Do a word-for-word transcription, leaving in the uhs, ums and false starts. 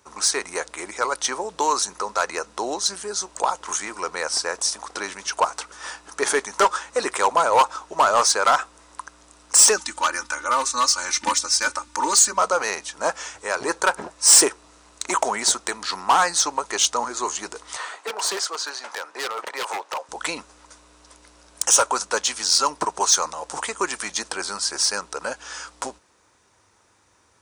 seria aquele relativo ao doze. Então daria doze vezes o quatro vírgula seis sete cinco três dois quatro. Perfeito? Então, ele quer o maior. O maior será cento e quarenta graus. Nossa resposta certa aproximadamente, né? É a letra C. E com isso temos mais uma questão resolvida. Eu não sei se vocês entenderam, eu queria voltar um pouquinho. Essa coisa da divisão proporcional. Por que que eu dividi trezentos e sessenta, né, por